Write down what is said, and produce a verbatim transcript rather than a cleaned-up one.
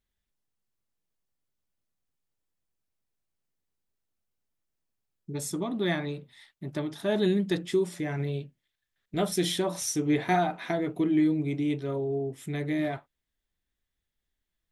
بس برضو يعني انت متخيل ان انت تشوف يعني نفس الشخص بيحقق حاجة كل يوم جديدة وفي نجاح.